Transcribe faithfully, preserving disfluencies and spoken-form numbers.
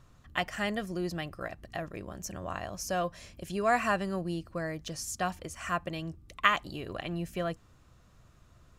I kind of lose my grip every once in a while. So if you are having a week where just stuff is happening at you and you feel like